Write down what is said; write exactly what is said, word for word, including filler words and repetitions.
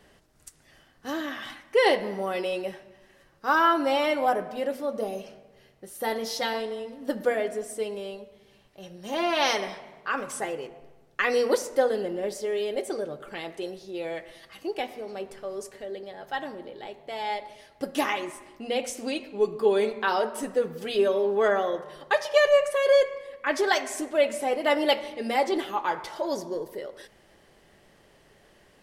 Ah, good morning. Oh man, what a beautiful day. The sun is shining, the birds are singing, and man, I'm excited. I mean, we're still in the nursery and it's a little cramped in here. I think I feel my toes curling up. I don't really like that. But guys, next week we're going out to the real world. Aren't you getting excited? Aren't you like super excited? I mean, like, imagine how our toes will feel.